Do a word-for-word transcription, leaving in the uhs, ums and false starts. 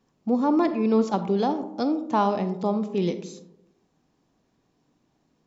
Mohamed Eunos Abdullah Eng Tow and Tom Phillips